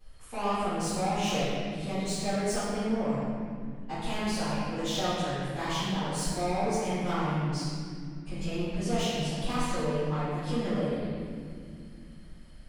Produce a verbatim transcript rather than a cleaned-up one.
Far from the small ship, he had discovered something more. A campsite with a shelter fashioned out of spalls and vines, containing possessions a castaway might have accumulated.